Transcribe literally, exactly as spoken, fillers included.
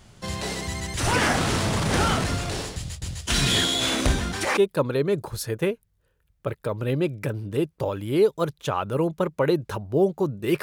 के कमरे में घुसे थे, पर कमरे में गंदे तौलिए और चादरों पर पड़े धब्बों को देख